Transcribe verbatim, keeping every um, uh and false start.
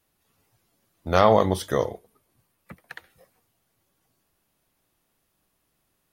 Now I must go.